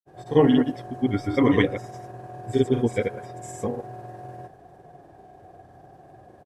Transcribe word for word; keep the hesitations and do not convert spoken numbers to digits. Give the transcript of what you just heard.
cent huit route de Savoyas, zéro sept, cent